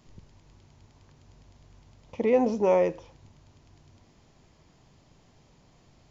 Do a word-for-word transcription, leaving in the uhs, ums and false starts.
хрен знает